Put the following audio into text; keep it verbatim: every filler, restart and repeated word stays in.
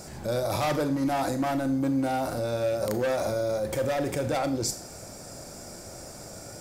هذا الميناء إيمانا منا وكذلك دعم